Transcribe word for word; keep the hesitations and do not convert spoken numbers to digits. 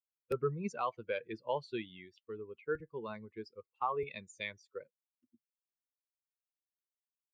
The Burmese alphabet is also used for the liturgical languages of Pali and Sanskrit.